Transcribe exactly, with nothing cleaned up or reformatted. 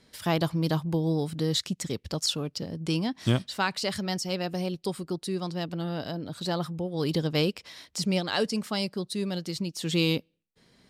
vrijdagmiddagborrel of de skitrip, dat soort uh, dingen. Ja. Dus vaak zeggen mensen, hey, we hebben een hele toffe cultuur, want we hebben een, een gezellige borrel iedere week. Het is meer een uiting van je cultuur, maar het is niet zozeer